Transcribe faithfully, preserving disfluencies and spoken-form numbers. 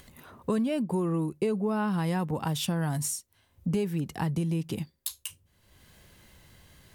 Onye gụrụ egwu aha ya bụ Assurance, David Adeleke.